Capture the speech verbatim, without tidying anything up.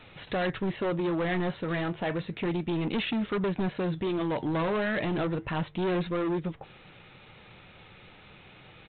start, we saw the awareness around cybersecurity being an issue for businesses being a lot lower, and over the past years where we've